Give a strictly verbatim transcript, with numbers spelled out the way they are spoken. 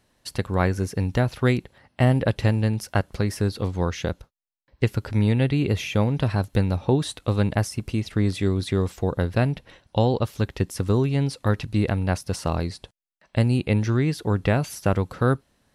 drastic rises in death rate, and attendance at places of worship. If a community is shown to have been the host of an S C P three thousand four event, all afflicted civilians are to be amnesticized. Any injuries or deaths that occur